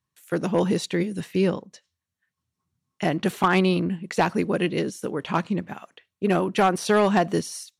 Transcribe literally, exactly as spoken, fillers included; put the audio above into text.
for the whole history of the field and defining exactly what it is that we're talking about. You know, John Searle had this